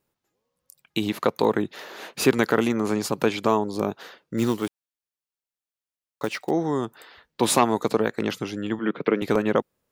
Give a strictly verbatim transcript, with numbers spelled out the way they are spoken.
и в которой Северная Каролина занесла тачдаун за минуту очковую, ту самую, которую я, конечно же, не люблю, которая никогда не работает.